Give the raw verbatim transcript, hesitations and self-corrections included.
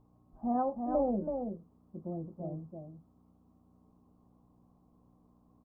Help, Help me, me, the boy said.